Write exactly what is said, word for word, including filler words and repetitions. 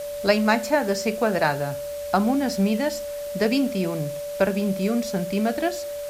La imatge ha de ser quadrada, amb unes mides de vint-i-un per vint-i-un centímetres